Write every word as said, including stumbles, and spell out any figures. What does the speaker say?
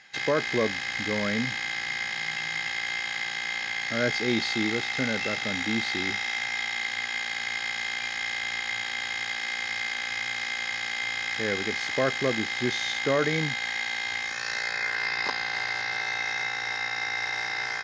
spark plug going. Now that's A C. Let's turn that back on D C. There, we get the spark plug is just starting.